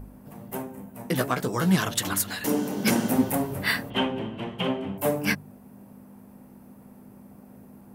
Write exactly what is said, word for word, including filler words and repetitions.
இந்த படத்தை உடனே ஆரம்பிச்சுக்கலாம் சொன்னாரு.